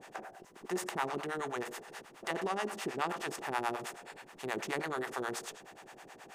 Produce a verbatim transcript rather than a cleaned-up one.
this calendar with deadlines should not just have, you know, January first,